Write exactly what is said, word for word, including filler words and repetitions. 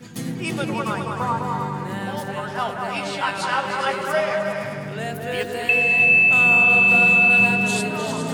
Even when I cry, call for help, he shuts out my prayer.